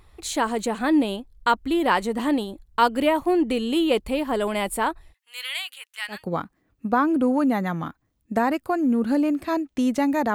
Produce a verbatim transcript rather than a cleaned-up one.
शहाजहानने आपली राजधानी आग्र्याहून दिल्ली येथे हलवण्याचा निर्णय घेतल्यानंतर,